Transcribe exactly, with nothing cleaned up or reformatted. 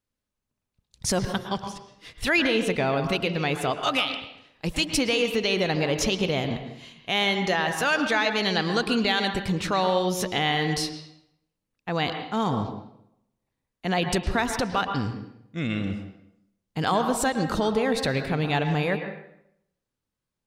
So about three days ago, I'm thinking to myself, okay, I think today is the day that I'm going to take it in. And uh, so I'm driving and I'm looking down at the controls and I went, oh, and I depressed a button. Mm. And all of a sudden, cold air started coming out of my air.